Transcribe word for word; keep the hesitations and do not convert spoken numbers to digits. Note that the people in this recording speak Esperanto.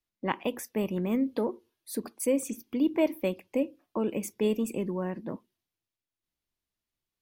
La eksperimento sukcesis pli perfekte, ol esperis Eduardo.